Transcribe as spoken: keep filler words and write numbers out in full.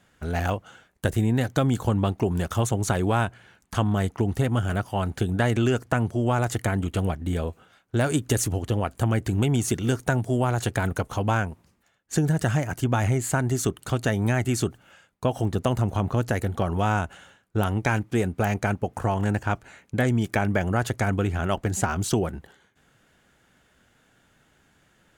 แล้วแต่ทีนี้เนี่ยก็มีคนบางกลุ่มเนี่ยเขาสงสัยว่าทำไมกรุงเทพมหานครถึงได้เลือกตั้งผู้ว่าราชการอยู่จังหวัดเดียวแล้วอีกเจ็ดสิบหกจังหวัดทำไมถึงไม่มีสิทธิ์เลือกตั้งผู้ว่าราชการกับเขาบ้างซึ่งถ้าจะให้อธิบายให้สั้นที่สุดเข้าใจง่ายที่สุดก็คงจะต้องทำความเข้าใจกันก่อนว่าหลังการเปลี่ยนแปลงการปกครองเนี่ยนะครับได้มีการแบ่งราชการบริหารออกเป็นสามส่วน